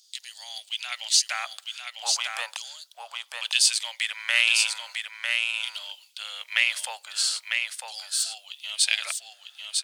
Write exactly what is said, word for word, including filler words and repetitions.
Get me wrong, we're not gonna stop. We're not gonna what stop we've been doing what we've been. But this is gonna be the main. This is gonna be the main. You know, the main focus. The main focus. Forward. You know what I'm saying? Forward. You know what I'm saying?